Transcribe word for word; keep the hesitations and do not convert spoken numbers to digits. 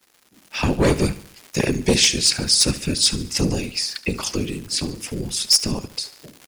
However, the Ambitious has suffered some delays, including some false starts.